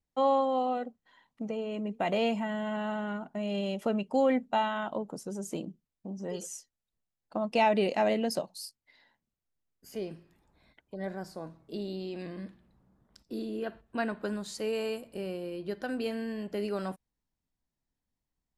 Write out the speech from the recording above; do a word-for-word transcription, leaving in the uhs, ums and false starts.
de mi pareja, eh, fue mi culpa o cosas así. Sí, Entonces, como que abrir, abrir los ojos. sí, tienes razón. Y, mm, y bueno, pues no sé, eh, yo también te digo, no